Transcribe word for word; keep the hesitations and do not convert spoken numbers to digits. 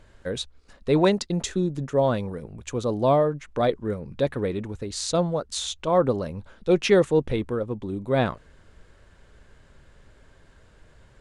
They went into the drawing room, which was a large, bright room decorated with a somewhat startling, though cheerful, paper of a blue ground.